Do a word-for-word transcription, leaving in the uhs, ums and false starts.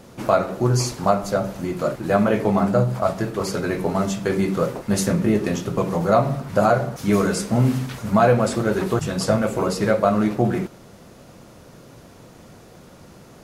parcurs marțea viitoare. Le-am recomandat, atât o să le recomand și pe viitor. Noi suntem prieteni și după program, dar eu răspund în mare măsură de tot ce înseamnă folosirea banului public.